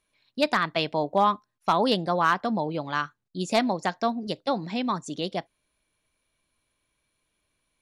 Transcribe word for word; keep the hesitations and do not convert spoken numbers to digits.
一旦被曝光，否認嘅話都冇用啦，而且毛澤東亦都唔希望自己嘅